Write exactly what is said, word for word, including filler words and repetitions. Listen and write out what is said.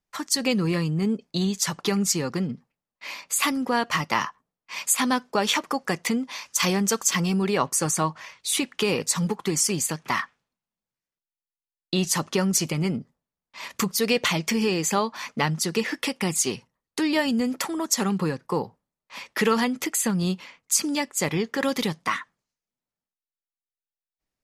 서쪽에 놓여있는 이 접경지역은 산과 바다, 사막과 협곡 같은 자연적 장애물이 없어서 쉽게 정복될 수 있었다. 이 접경지대는 북쪽의 발트해에서 남쪽의 흑해까지 뚫려있는 통로처럼 보였고 그러한 특성이 침략자를 끌어들였다.